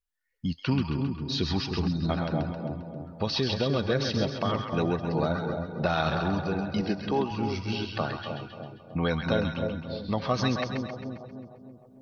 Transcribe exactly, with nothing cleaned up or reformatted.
E tudo se vos tornará pouco. Vocês dão a décima parte da hortelã, da arruda e de todos os vegetais. No entanto, não fazem pouco.